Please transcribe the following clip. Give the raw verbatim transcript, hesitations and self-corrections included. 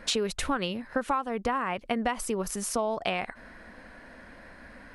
She was twenty, her father died, and Bessie was his sole heir.